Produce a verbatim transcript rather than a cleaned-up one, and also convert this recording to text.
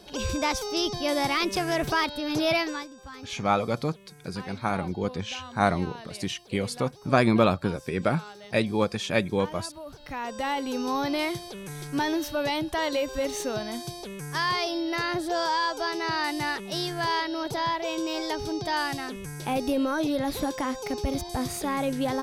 De spicchio d'arancia per farti venire mal di pancia. És válogatott, ezeken három gólt és három gólpaszt is kiosztott. Vágjunk bele a közepébe. Egy gólt és egy gólpaszt. Bocca da limone, ma non spaventa le persone. Ha il naso a banana, e va a nuotare nella fontana. Ed emoji la sua cacca per spassare via la